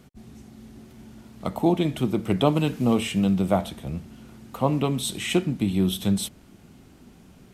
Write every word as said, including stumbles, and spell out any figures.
According to the predominant notion in the Vatican, condoms shouldn't be used in